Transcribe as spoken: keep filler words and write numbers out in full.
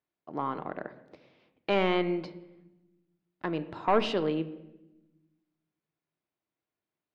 Law and Order. And, I mean, partially